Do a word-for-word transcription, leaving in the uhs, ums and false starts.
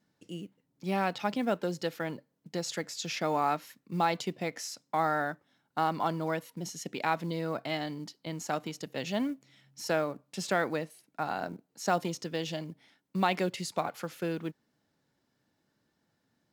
eat. Yeah, talking about those different districts to show off, my two picks are um, on North Mississippi Avenue and in Southeast Division. So to start with um, Southeast Division, my go-to spot for food would